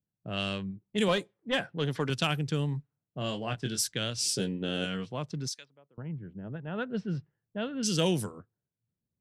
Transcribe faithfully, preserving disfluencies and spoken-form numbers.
um, anyway, yeah, looking forward to talking to him. Uh, a lot to discuss, and uh, there's a lot to discuss about the Rangers now that now that this is now that this is over.